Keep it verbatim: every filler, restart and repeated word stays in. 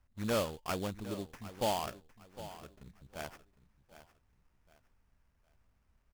You know, I went a little too far.